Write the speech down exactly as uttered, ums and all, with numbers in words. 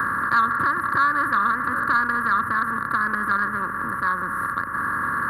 Our tenth time is, our hundredth time is, our thousandth time is, other things, thousands is like